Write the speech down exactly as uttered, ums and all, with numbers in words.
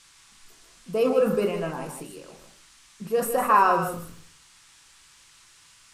they would have been in an I C U. Just to have